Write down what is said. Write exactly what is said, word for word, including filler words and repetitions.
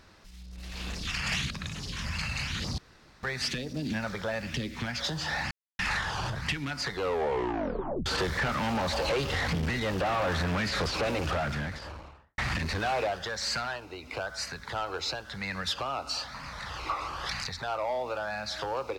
Brief statement, and then I'll be glad to take questions. Two months ago, to cut almost eight billion dollars in wasteful spending projects. And tonight I've just signed the cuts that Congress sent to me in response. It's not all that I asked for, but